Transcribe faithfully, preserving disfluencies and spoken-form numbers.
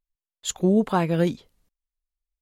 skruebrækkeri